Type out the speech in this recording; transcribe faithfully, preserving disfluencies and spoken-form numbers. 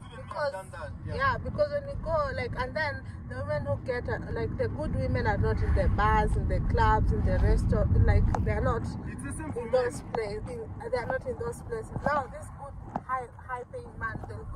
Because yeah. yeah, because when you go like, and then the women who get uh, like the good women are not in the bars, in the clubs, in the restaurant, like they are not in those places. They are not in those places. Now this good high high paying man,